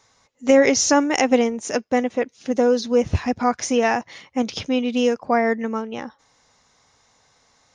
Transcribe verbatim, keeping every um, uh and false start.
There is some evidence of benefit for those with hypoxia and community-acquired pneumonia.